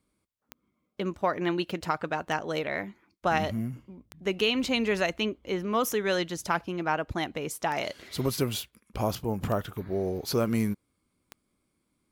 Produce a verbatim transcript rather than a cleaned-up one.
important, and we could talk about that later. But mm-hmm. the game changers, I think, is mostly really just talking about a plant-based diet. So what's the possible and practicable? So that means